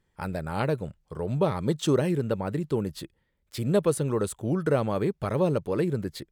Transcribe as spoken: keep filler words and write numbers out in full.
அந்த நாடகம் ரொம்ப அமெச்சூரா இருந்த மாதிரி தோணிச்சு, சின்ன பசங்களோட ஸ்கூல் டிராமாவே பரவால்ல போல இருந்துச்சு.